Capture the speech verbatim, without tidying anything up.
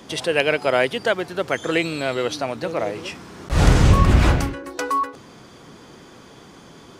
पच्चीसटा जगार कराई ता व्यतीत पेट्रोलिंग व्यवस्था कराई।